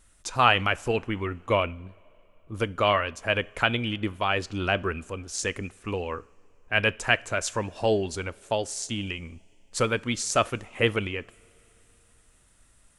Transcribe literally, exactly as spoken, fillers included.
Time I thought we were gone. The guards had a cunningly devised labyrinth on the second floor, and attacked us from holes in a false ceiling, so that we suffered heavily at